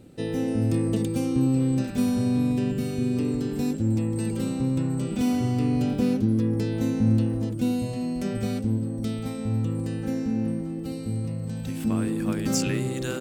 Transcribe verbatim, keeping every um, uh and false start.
Die Freiheitslieder